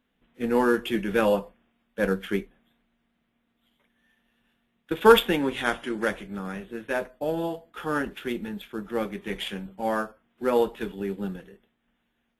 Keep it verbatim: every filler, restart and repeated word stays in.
in order to develop better treatments. The first thing we have to recognize is that all current treatments for drug addiction are relatively limited.